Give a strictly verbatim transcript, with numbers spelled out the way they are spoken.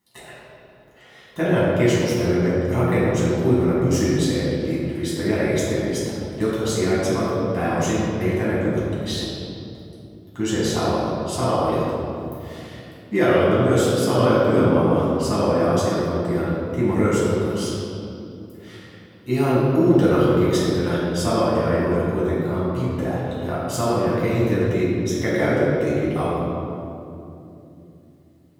Tänään keskustelemme rakennuksen kuivana pysymiseen liittyvistä järjestelmistä, jotka sijaitsevat pääosin meiltä näkymättömissä. Kyseessä ovat salaojat. Vierailemme myös salaoja-työmaalla salaoja-asiantuntijan Timo Röysön kanssa. Ihan uutena keksintönä salaojaa ei voida kuitenkaan pitää, ja salaoja kehiteltiin sekä käytettiin alkuun.